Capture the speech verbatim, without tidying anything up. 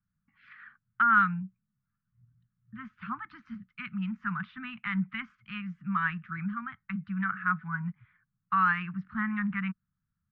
Um, this helmet just, it means so much to me, and this is my dream helmet. I do not have one. I was planning on getting